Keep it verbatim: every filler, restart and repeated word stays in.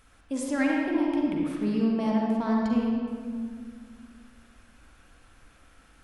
Is there anything I can do for you, Madame Fontaine?